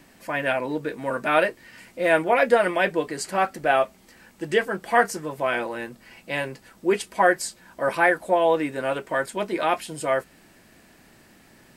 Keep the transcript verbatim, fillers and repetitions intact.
find out a little bit more about it. And what I've done in my book is talked about the different parts of a violin and which parts are higher quality than other parts, what the options are.